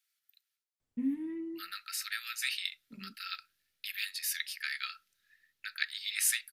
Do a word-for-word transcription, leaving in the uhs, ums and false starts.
うーん。まあなんかそれはぜひまたリベンジする機会がなんかイギリス行く